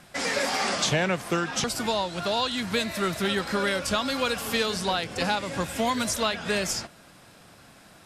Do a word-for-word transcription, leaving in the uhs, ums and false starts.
ten of thirteen. First of all, with all you've been through through your career, tell me what it feels like to have a performance like this.